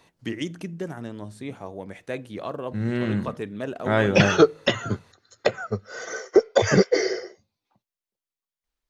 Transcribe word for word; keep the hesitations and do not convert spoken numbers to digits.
بعيد جدا عن النصيحة، هو محتاج يقرب امم بطريقة ما الأول. ايوه ايوه